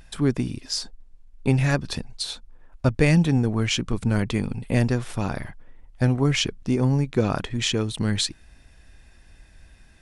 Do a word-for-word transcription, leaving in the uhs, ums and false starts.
were these: inhabitants, abandon the worship of Nardoun and of fire, and worship the only God who shows mercy.